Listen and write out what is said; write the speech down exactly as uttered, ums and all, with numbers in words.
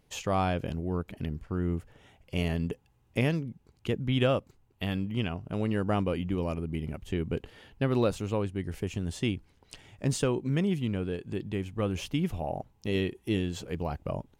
strive and work and improve and and get beat up. And, you know, and when you're a brown belt, you do a lot of the beating up too. But nevertheless, there's always bigger fish in the sea. And so many of you know that, that Dave's brother, Steve Hall, is a black belt.